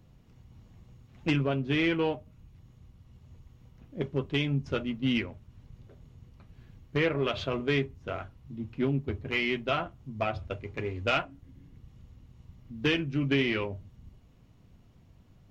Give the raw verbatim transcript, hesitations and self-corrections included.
Il Vangelo è potenza di Dio. Per la salvezza di chiunque creda, basta che creda, del giudeo